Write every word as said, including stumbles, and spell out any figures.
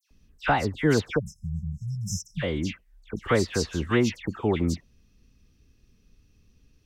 That is irrespective of the stage the process was reached according to